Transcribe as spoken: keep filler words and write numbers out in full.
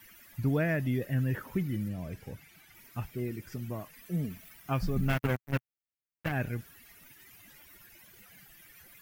då är det ju energin i A I K. Att det är liksom bara mm. alltså när det är